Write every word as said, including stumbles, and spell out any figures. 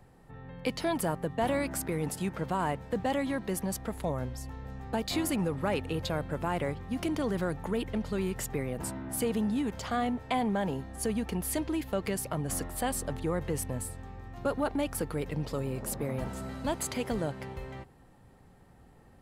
It turns out the better experience you provide, the better your business performs. By choosing the right H R provider, you can deliver a great employee experience, saving you time and money so you can simply focus on the success of your business. But what makes a great employee experience? Let's take a look.